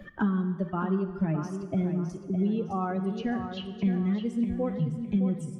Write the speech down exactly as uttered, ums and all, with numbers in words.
um, the body of Christ, and we are the church, and that is important, and it's